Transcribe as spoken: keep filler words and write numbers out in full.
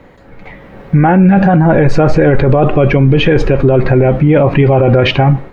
من نه تنها احساس ارتباط با جنبش استقلال‌طلبی آفریقا را داشتم